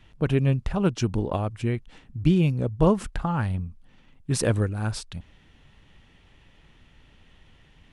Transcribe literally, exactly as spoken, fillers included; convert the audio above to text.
but an intelligible object, being above time, is everlasting.